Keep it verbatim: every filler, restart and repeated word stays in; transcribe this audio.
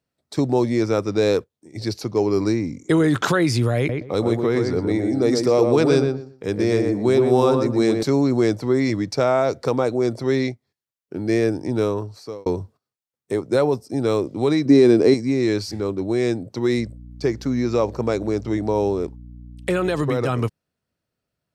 Two more years after that, he just took over the league. It was crazy, right? Oh, it went crazy. I mean, you know, he started winning, and then he win one, he win two, he win three, he retired, come back, win three, and then, you know, so it, that was, you know, what he did in eight years, you know, to win three, take two years off, come back, win three more. And it'll never be done before.